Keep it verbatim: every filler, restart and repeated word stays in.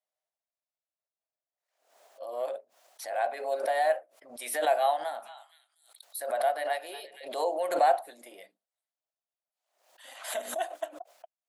शराबी बोलता है यार जिसे लगाओ ना उसे बता देना कि दो घूंट बाद खुलती है।